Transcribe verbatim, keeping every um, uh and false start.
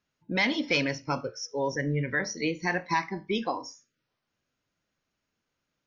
Many famous public schools and universities had a pack of beagles.